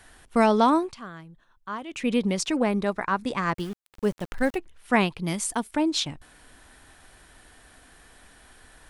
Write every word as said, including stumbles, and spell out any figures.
For a long time, Ida treated Mister Wendover of the Abbey with the perfect frankness of friendship.